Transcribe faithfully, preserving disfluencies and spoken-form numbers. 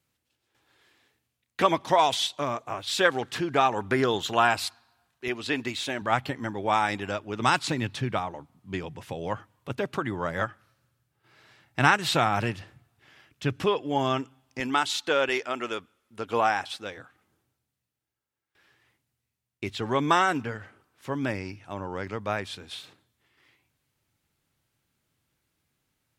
Come across uh, uh, several two dollar bills last, it was in December. I can't remember why I ended up with them. I'd seen a two dollar bill before, but they're pretty rare. And I decided to put one in my study under the, the glass there. It's a reminder for me on a regular basis.